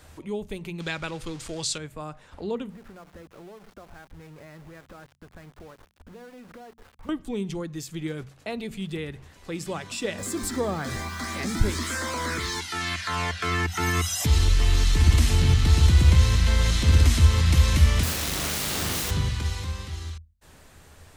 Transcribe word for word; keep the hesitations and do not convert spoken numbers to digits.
what you're thinking about Battlefield four so far. A lot of different updates, a lot of stuff happening, and we have DICE to thank for it. But there it is, guys. Hopefully enjoyed this video, and if you did, please like, share, subscribe, and peace.